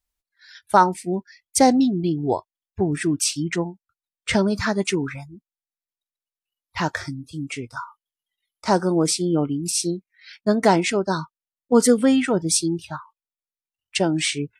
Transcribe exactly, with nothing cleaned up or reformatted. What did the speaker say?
仿佛在命令我步入其中，成为它的主人。他肯定知道，他跟我心有灵犀，能感受到我最微弱的心跳。正是